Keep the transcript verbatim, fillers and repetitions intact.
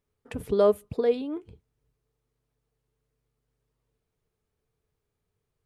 of love playing?